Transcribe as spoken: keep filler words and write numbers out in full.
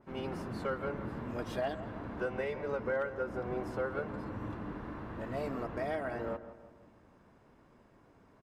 means servant. What's that? The name LeBaron doesn't mean servant. The name LeBaron. Yeah.